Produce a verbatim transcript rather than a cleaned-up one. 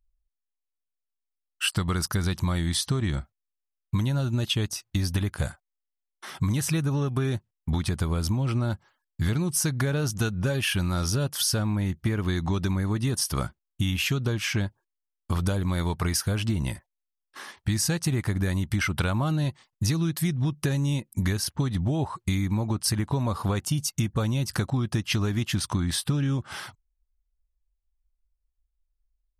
Чтобы рассказать мою историю, мне надо начать издалека. Мне следовало бы, будь это возможно, вернуться гораздо дальше назад в самые первые годы моего детства и еще дальше вдаль моего происхождения. Писатели, когда они пишут романы, делают вид, будто они Господь Бог и могут целиком охватить и понять какую-то человеческую историю,